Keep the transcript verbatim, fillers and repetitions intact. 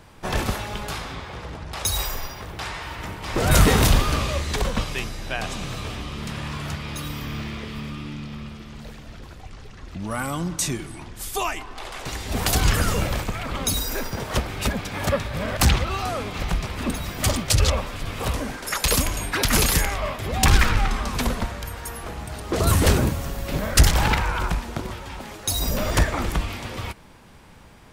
Think fast. Round two. Fight!